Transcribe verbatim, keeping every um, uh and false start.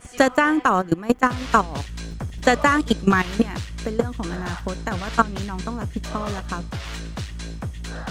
จะจ้างต่อหรือไม่จ้างต่อจะจ้างอีกไหมเนี่ยเป็นเรื่องของอนาคตแต่ว่าตอนนี้น้องต้องรับผิดชอบแล้วครับ